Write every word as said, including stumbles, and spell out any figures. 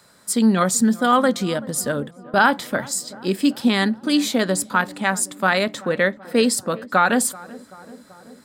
Norse mythology episode. But first, if you can, please share this podcast via Twitter, Facebook, Goddess